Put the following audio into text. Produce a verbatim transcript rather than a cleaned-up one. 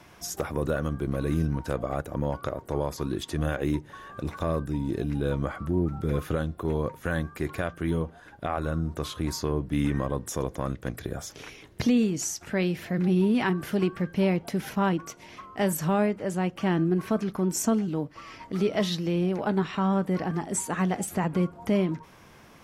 تستحظى دائما بملايين المتابعات على مواقع التواصل الاجتماعي. القاضي المحبوب فرانكو فرانك كابريو أعلن تشخيصه بمرض سرطان البنكرياس. Please pray for me. I'm fully prepared to fight as hard as I can. من فضلكم صلوا لأجلي وأنا حاضر، أنا على استعداد تام